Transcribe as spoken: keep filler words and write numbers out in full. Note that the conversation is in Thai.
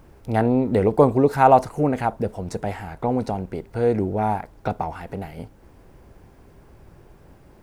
งั้นเดี๋ยวรบกวนคุณลูกค้ารอสักครู่นะครับเดี๋ยวผมจะไปหากล้องวงจรปิดเพื่อดูว่ากระเป๋าหายไปไหน